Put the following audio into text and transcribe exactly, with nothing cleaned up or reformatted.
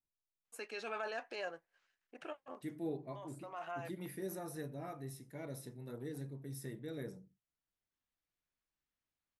sei o que, já vai valer a pena. E pronto. Tipo, a- o Nossa, dá que, uma o que raiva. me fez azedar desse cara a segunda vez é que eu pensei, beleza.